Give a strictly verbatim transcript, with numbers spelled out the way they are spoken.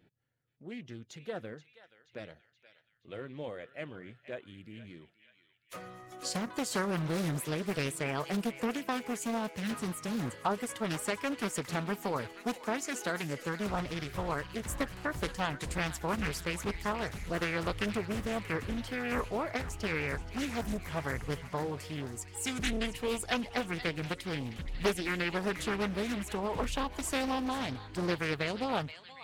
We do together better. Learn more at emory dot e d u. Shop the Sherwin-Williams Labor Day sale and get thirty-five percent off pants and stains August twenty-second through September fourth. With prices starting at thirty-one eighty-four, it's the perfect time to transform your space with color. Whether you're looking to revamp your interior or exterior, we have you covered with bold hues, soothing neutrals, and everything in between. Visit your neighborhood Sherwin-Williams store or shop the sale online. Delivery available on